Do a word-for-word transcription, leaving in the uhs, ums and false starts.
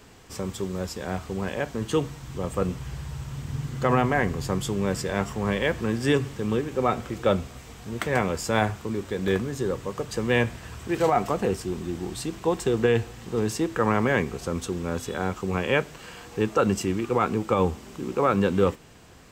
Samsung Galaxy A không hai F nói chung và phần camera máy ảnh của Samsung Galaxy A không hai F nói riêng thì mới với các bạn khi cần. Những khách hàng ở xa không điều kiện đến với di động cao cấp.vn, vì các bạn có thể sử dụng dịch vụ ship code xê ô đê, rồi ship camera máy ảnh của Samsung Galaxy A không hai F đến tận địa chỉ vị các bạn yêu cầu, thì các bạn nhận được.